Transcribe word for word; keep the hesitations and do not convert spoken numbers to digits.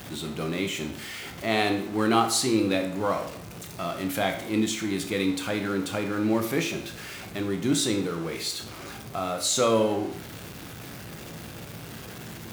of donation, and we're not seeing that grow. Uh, in fact, industry is getting tighter and tighter and more efficient and reducing their waste. Uh, so